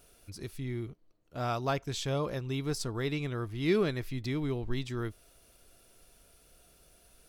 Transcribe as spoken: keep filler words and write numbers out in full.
If you uh, like the show, and leave us a rating and a review. And if you do, we will read your review.